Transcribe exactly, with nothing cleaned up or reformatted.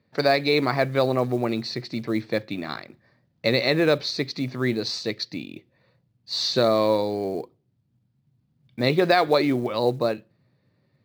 for that game, I had Villanova winning sixty-three fifty-nine. And it ended up sixty-three to sixty. So make of that what you will, but